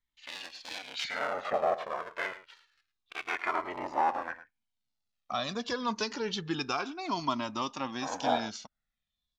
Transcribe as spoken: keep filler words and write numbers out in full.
Ainda que ele não tenha credibilidade nenhuma, né? Da outra vez que ele